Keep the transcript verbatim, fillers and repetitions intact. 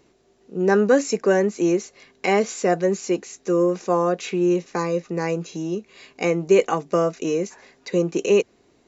Number sequence IS S seven six two four three five nine T and Date of birth IS twenty eight